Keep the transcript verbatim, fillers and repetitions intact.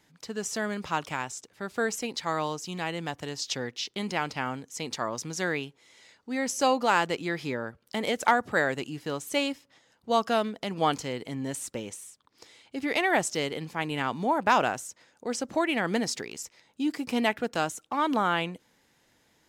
to the Sermon Podcast for First Saint Charles United Methodist Church in downtown Saint Charles, Missouri. We are so glad that you're here, and it's our prayer that you feel safe, welcome, and wanted in this space. If you're interested in finding out more about us or supporting our ministries, you can connect with us online